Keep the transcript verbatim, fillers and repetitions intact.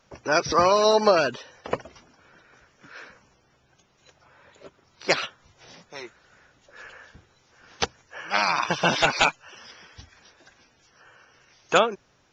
That's all mud. Yeah. Hey. Ah. Don't